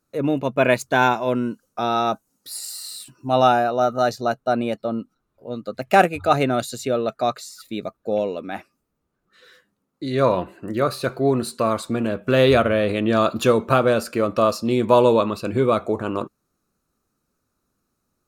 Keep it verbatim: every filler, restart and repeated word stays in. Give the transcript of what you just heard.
ja mun papereissa tää on, äh, pss, mä la, taisin laittaa niin, että on, on tota kärkikahinoissa sijoilla kaksi kolme. Joo, jos ja kun Stars menee playereihin ja Joe Pavelski on taas niin valovoimaisen hyvä, kun hän on